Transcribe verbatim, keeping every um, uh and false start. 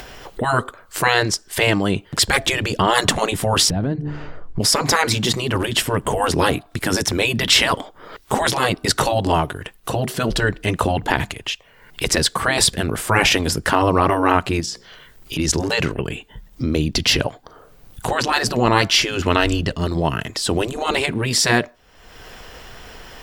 work, friends, family expect you to be on twenty-four seven, well, sometimes you just need to reach for a Coors Light because it's made to chill. Coors Light is cold lagered, cold filtered, and cold packaged. It's as crisp and refreshing as the Colorado Rockies. It is literally made to chill. Coors Light is the one I choose when I need to unwind. So when you want to hit reset,